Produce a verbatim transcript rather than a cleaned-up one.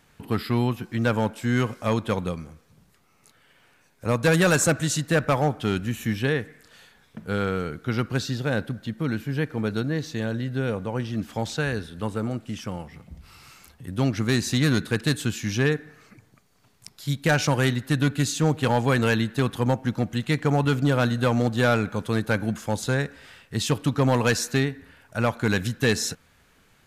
Autre chose, une aventure à hauteur d'homme. Alors derrière la simplicité apparente du sujet, euh, que je préciserai un tout petit peu, le sujet qu'on m'a donné, c'est un leader d'origine française dans un monde qui change. Et donc je vais essayer de traiter de ce sujet qui cache en réalité deux questions qui renvoient à une réalité autrement plus compliquée. Comment devenir un leader mondial quand on est un groupe français, et surtout comment le rester alors que la vitesse